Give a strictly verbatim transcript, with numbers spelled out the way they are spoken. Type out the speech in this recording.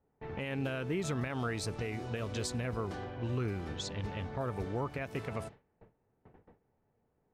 And uh, these are memories that they, they'll just never lose, and, and part of a work ethic of a